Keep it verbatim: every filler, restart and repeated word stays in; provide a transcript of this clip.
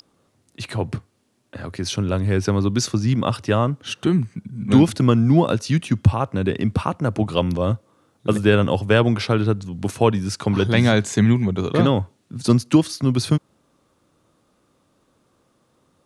ich glaube, ja, okay, ist schon lange her, ist ja mal so bis vor sieben, acht Jahren. Stimmt. Durfte man nur als YouTube-Partner, der im Partnerprogramm war, also der dann auch Werbung geschaltet hat, bevor dieses komplett... Ach, länger als zehn Minuten war das, oder? Genau. Sonst durftest du nur bis fünf...